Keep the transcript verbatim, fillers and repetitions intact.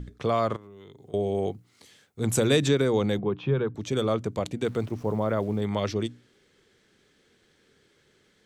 clar o înțelegere, o negociere cu celelalte partide pentru formarea unei majorități